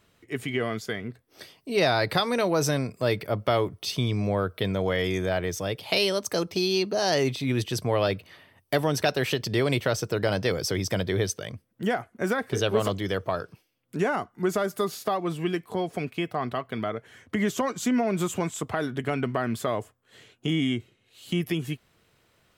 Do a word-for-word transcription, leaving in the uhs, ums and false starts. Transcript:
if you get what I'm saying. Yeah, Kamino wasn't like about teamwork in the way that is like, hey, let's go team. Uh, he was just more like, everyone's got their shit to do and he trusts that they're going to do it. So he's going to do his thing. Yeah, exactly. Because everyone will do their part. Yeah, which I just thought was really cool from Keaton talking about it. Because Simon just wants to pilot the Gundam by himself. He he thinks he